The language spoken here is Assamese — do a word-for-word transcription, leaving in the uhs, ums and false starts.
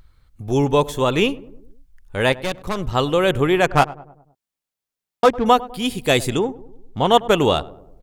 বুৰ্বক ছোৱালী। ৰেকেটখন ভালদৰে ধৰি ৰাখা। মই তোমাক কি শিকাইছিলো মনত পেলোৱা।